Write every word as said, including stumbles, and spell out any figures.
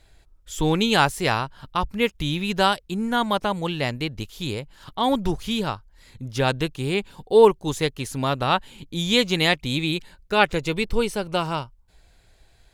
सोनी आसेआ अपने टीवी दा इन्ना मता मुल्ल लैंदे दिक्खियै अऊं दुखी हा जद् के होर कुसै किसमा दा इ'यै जनेहा टीवी घट्ट च बी थ्होई सकदा हा।